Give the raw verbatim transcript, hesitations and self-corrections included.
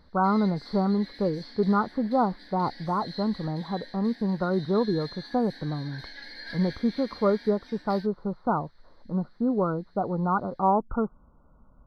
frown on the chairman's face did not suggest that that gentleman had anything very jovial to say at the moment, and the teacher closed the exercises herself in a few words that were not at all personal.